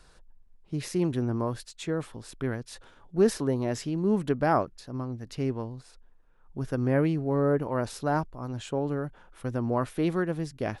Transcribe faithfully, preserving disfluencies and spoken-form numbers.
He seemed in the most cheerful spirits, whistling as he moved about among the tables, with a merry word or a slap on the shoulder for the more favored of his guests.